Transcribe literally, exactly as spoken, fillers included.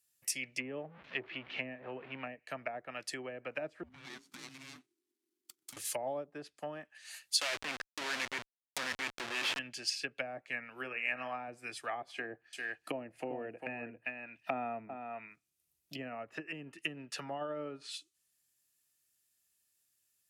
deal. If he can't, he'll, he might come back on a two-way, but that's really the fall at this point. So I think we're in a good, we're in a good position to sit back and really analyze this roster going forward. Going forward. And, and um, um, you know, in, in tomorrow's